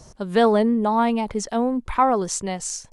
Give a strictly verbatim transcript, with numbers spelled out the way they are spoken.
a villain gnawing at his own powerlessness.